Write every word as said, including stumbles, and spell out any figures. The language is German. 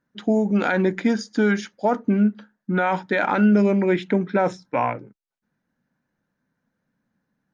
trugen eine Kiste Sprotten nach der anderen Richtung Lastwagen.